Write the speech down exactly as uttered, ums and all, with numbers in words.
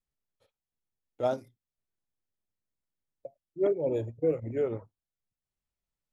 Ben biliyorum orayı, biliyorum, biliyorum.